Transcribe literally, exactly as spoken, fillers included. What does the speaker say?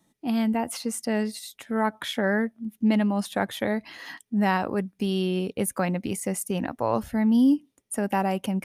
And that's just a structure, minimal structure that would be is going to be sustainable for me so that I can